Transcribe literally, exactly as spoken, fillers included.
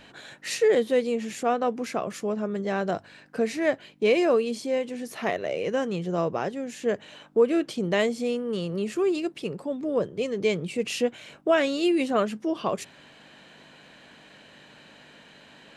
是最近是刷到不少说他们家的，可是也有一些就是踩雷的，你知道吧？就是我就挺担心你，你说一个品控不稳定的店，你去吃，万一遇上的是不好吃。